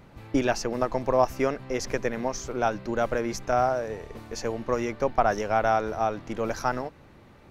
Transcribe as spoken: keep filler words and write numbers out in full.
Y la segunda comprobación es que tenemos la altura prevista eh, según proyecto para llegar al, al tiro lejano.